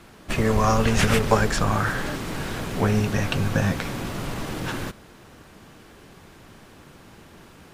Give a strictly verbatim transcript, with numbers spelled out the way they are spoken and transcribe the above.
Here where all these little bikes are, way back in the back.